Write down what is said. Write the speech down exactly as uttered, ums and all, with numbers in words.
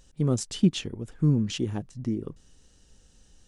He must teach her with whom she had to deal.